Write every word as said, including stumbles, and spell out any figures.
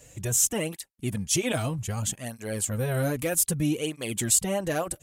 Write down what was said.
distinct. Even Chino, Josh Andres Rivera, gets to be a major standout,